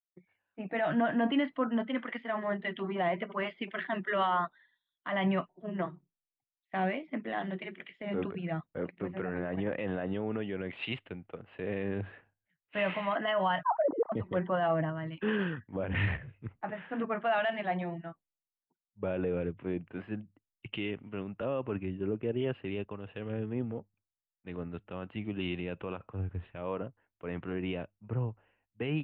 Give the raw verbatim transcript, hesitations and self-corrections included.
Sí, pero no, no tienes por, no tiene por qué ser a un momento de tu vida, ¿eh? Te puedes ir, por ejemplo, a, al año uno, ¿sabes? En plan, no tiene por qué ser en Pero, tu vida, pero, que puede pero- ser pero en el cualquier año, momento. en el año uno yo no existo, entonces. Pero como, da igual, con tu cuerpo de ahora, ¿vale? Vale. A veces con tu cuerpo de ahora en el año uno. Vale, vale, pues entonces es que me preguntaba porque yo lo que haría sería conocerme a mí mismo de cuando estaba chico y le diría todas las cosas que sé ahora. Por ejemplo, le diría, bro, ve